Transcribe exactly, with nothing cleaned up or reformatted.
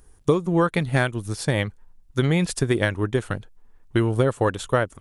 Though the work in hand was the same, the means to the end were different. We will therefore describe them.